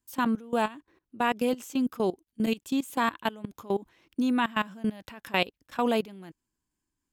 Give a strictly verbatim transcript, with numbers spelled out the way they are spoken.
सामरुआ बाघेल सिंहखौ नैथि शाह आलमखौ निमाहा होनो थाखाय खावलायदोंमोन।